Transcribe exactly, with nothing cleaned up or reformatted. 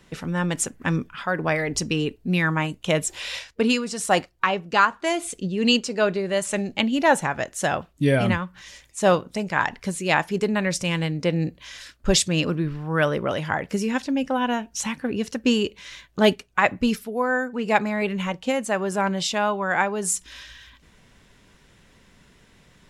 from them. It's I'm hardwired to be near my kids. But he was just like, I've got this. You need to go do this. And and he does have it. So, yeah. you know, so thank God. Because, yeah, if he didn't understand and didn't push me, it would be really, really hard. Because you have to make a lot of sacrifice. You have to be like, I, before we got married and had kids, I was on a show where I was